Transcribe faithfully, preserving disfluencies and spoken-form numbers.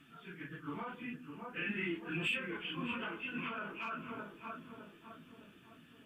الدبلوماسي اللي المشرف